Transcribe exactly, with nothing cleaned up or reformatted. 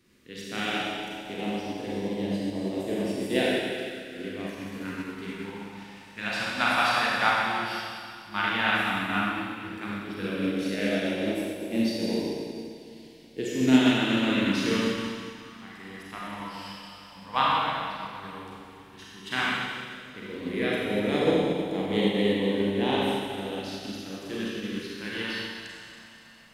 Está, digamos, entre comillas, en evaluación oficial, que lleva funcionando tiempo, de la segunda fase del campus María Zambrano, el campus de la Universidad de Valladolid en Segovia. Es una nueva dimensión la que estamos comprobando, la que hemos podido escuchar, de comodidad por un lado, también de movilidad a las instalaciones universitarias